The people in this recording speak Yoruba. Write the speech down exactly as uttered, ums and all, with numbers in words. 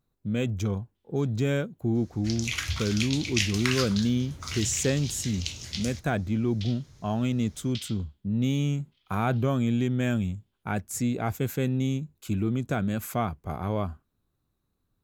mẹ́jọ ó jẹ́ kurukuru pẹ̀lú òjò rírọ̀ ní pẹ̀sẹ́ǹtì mẹ́tàdínlógún ọ̀rìn ní tútù ní àádọ́rin lé mẹ́rin àti afẹ́fẹ́ ní kìlómítà mẹ́fà per hour.